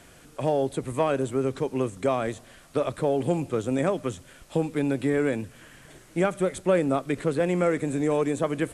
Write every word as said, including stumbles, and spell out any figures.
Hall to provide us with a couple of guys that are called humpers, and they help us hump in the gear in. You have to explain that because any Americans in the audience have a different